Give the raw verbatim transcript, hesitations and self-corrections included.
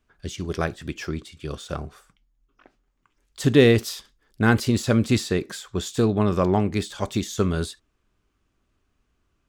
as you would like to be treated yourself. To date, nineteen seventy-six was still one of the longest, hottest summers